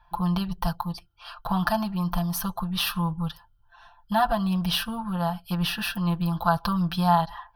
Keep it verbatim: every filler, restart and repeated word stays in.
kunda ebitakuri konka nibintamisa okubishuubura naaba nimbishuubura ebishushu nibinkwata omu byara.